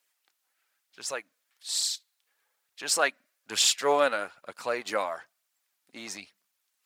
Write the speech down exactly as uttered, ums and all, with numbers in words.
Just like, just like destroying a, a clay jar. Easy.